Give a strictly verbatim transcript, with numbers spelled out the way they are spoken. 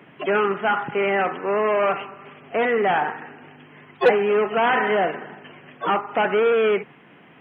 ينفخ فيه الروح إلا أن يقرر الطبيب